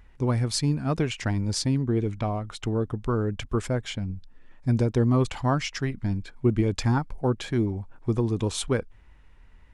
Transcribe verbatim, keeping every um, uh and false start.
though I have seen others train the same breed of dogs to work a bird to perfection, and that their most harsh treatment would be a tap or two with a little swit.